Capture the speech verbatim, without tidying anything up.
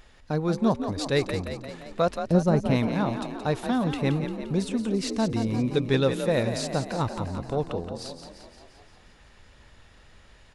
I was not mistaken, but as I came out, I found him miserably studying the bill of fare stuck up on the portals.